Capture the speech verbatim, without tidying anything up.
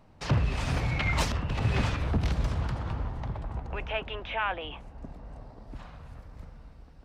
We're taking Charlie.